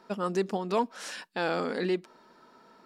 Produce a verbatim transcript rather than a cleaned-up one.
indépendants, euh, les